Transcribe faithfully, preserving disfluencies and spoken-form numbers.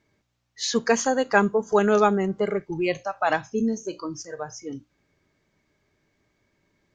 Su casa de campo fue nuevamente recubierta para fines de conservación.